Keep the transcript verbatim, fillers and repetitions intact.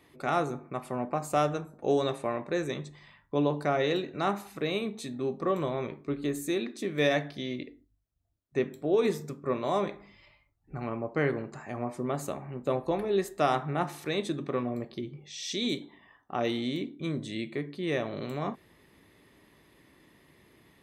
No caso, na forma passada ou na forma presente, colocar ele na frente do pronome, porque se ele tiver aqui depois do pronome, não é uma pergunta, é uma afirmação. Então, como ele está na frente do pronome aqui, she, aí indica que é uma